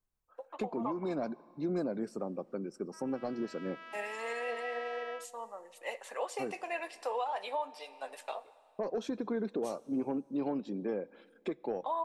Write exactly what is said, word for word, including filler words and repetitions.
結構有名な、有名なレストランだったんですけど、そんな感じでしたね。えー、そうなんですね。え、それ教えはい。てくれる人は日本人なんですか？まあ、教えてくれる人は日本、日本人で、結構、あ